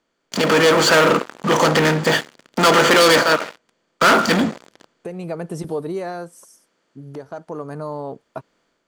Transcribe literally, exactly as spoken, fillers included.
de poder usar los continentes. No, prefiero viajar. ¿Ah? ¿Entiendes? Técnicamente sí podrías viajar por lo menos